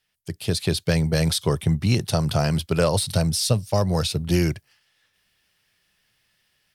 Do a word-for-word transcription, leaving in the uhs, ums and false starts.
the Kiss Kiss Bang Bang score can be at sometimes, but also times some far more subdued.